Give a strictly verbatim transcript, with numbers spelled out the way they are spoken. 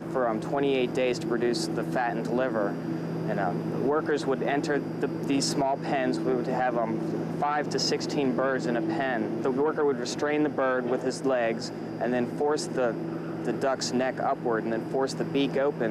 for um, twenty-eight days to produce the fattened liver. And um, workers would enter the, these small pens. We would have um, five to sixteen birds in a pen. The worker would restrain the bird with his legs and then force the, the duck's neck upward and then force the beak open.